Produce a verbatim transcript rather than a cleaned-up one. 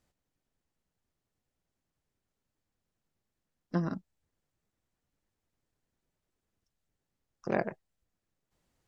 Ajá, claro.